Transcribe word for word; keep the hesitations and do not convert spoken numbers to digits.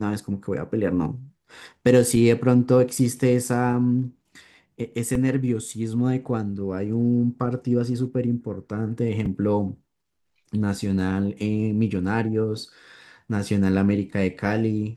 no, es como que voy a pelear, no. Pero sí de pronto existe esa, mm, e- ese nerviosismo de cuando hay un partido así súper importante, ejemplo, Nacional eh, Millonarios, Nacional América de Cali.